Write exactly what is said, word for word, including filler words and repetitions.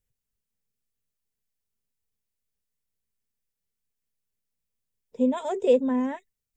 Thì nó ớt thiệt mà.